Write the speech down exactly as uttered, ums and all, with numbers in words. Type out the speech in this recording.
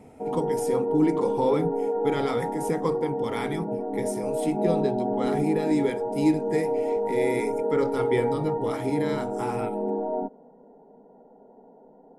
que sea un público joven, pero a la vez que sea contemporáneo, que sea un sitio donde tú puedas ir a divertirte, eh, pero también donde puedas ir a, a